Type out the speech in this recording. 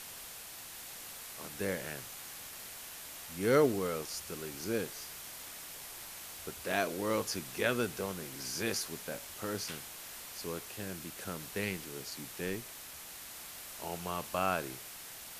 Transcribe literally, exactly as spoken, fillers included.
on their end. Your world still exists, but that world together don't exist with that person, so it can become dangerous, you dig? On my body,